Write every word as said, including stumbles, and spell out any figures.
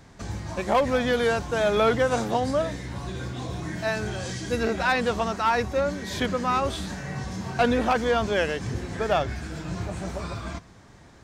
Ik hoop dat jullie het uh, leuk hebben gevonden. En uh, dit is het einde van het item, Super Mouse. En nu ga ik weer aan het werk. Bedankt.